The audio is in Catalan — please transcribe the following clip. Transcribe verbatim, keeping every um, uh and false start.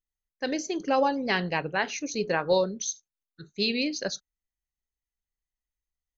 També s'inclouen llangardaixos i dragons, amfibis, escorpions,